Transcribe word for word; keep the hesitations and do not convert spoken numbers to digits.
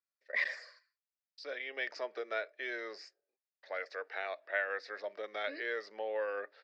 So you make something that is plaster pa- Paris or something that mm-hmm. is more